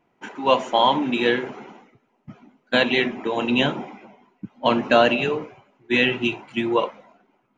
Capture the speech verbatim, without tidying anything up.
to a farm near Caledonia, Ontario, where he grew up.